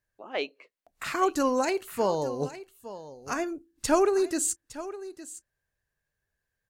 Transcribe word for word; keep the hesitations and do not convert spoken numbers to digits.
like. How delightful! How delightful! I'm totally dis- totally dis-